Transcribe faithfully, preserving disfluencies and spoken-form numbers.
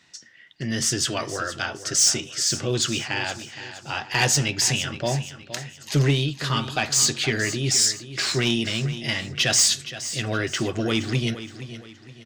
And this is what we're about to see. Suppose we have, uh, as an example, three complex securities trading, and just in order to avoid re